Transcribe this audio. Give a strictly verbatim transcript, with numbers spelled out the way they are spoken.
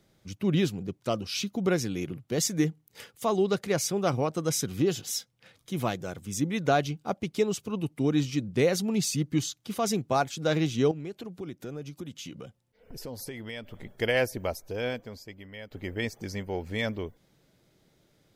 de Turismo, o deputado Chico Brasileiro, do P S D, falou da criação da Rota das Cervejas, que vai dar visibilidade a pequenos produtores de dez municípios que fazem parte da região metropolitana de Curitiba. Esse é um segmento que cresce bastante, é um segmento que vem se desenvolvendo